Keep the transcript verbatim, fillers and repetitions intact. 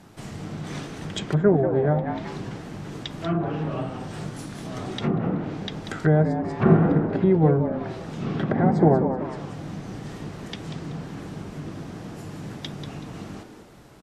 这不是我的呀。Press the keyword to password.